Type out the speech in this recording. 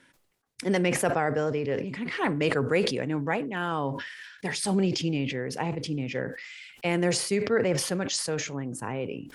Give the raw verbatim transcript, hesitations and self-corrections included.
And that makes up our ability to you can kind of make or break you. I know right now there's so many teenagers. I have a teenager and they're super, they have so much social anxiety.